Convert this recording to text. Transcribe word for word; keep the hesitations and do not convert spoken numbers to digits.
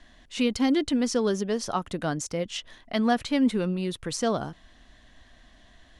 She attended to Miss Elizabeth's octagon stitch and left him to amuse Priscilla.